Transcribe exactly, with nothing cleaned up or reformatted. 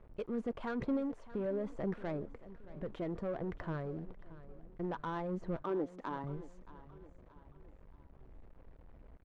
It was a countenance fearless and frank, but gentle and kind, and the eyes were honest eyes.